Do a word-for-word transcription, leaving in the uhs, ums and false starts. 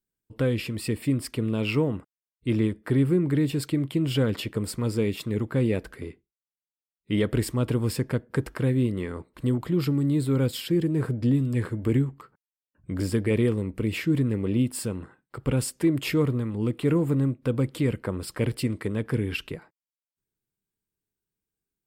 болтающимся финским ножом или кривым греческим кинжальчиком с мозаичной рукояткой. Я присматривался как к откровению, к неуклюжему низу расширенных длинных брюк, к загорелым прищуренным лицам, к простым черным лакированным табакеркам с картинкой на крышке.